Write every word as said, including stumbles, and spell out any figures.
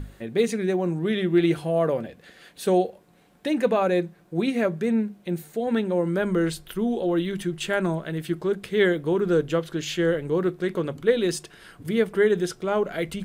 And basically, they went really, really hard on it. So think about it. We have been informing our members through our YouTube channel. And if you click here, go to the JobSkills Share and go to click on the playlist. We have created this Cloud I T